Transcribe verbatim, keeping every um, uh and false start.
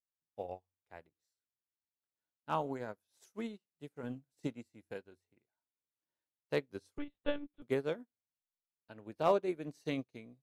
or Cadiz. Now we have three different C D C feathers here. Take the three of them together, and without even thinking,